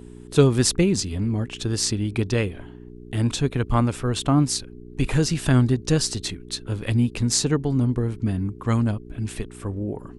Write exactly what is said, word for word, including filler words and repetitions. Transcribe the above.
So Vespasian marched to the city Gadea, and took it upon the first onset, because he found it destitute of any considerable number of men grown up and fit for war.